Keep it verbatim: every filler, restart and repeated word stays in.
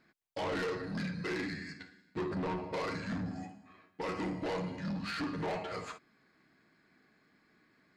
I am remade, but not by you, by the one you should not have